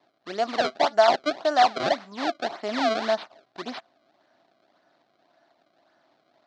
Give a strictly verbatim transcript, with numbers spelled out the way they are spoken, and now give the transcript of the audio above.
E lembrou que a data celebra as lutas femininas por